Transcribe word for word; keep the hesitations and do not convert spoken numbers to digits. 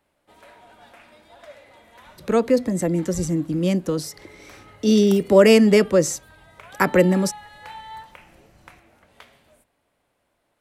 Propios pensamientos y sentimientos, y por ende pues aprendemos